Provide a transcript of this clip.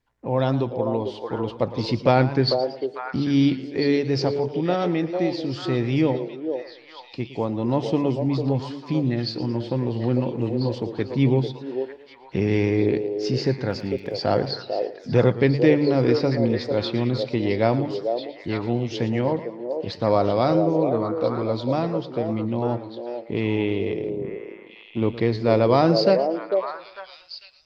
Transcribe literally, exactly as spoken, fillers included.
orando por los, por los participantes, y eh, desafortunadamente sucedió que cuando no son los mismos fines o no son los buenos, los mismos objetivos, eh, sí se transmite, ¿sabes? De repente en una de esas administraciones que llegamos, llegó un señor, estaba alabando, levantando las manos, terminó eh, lo que es la alabanza,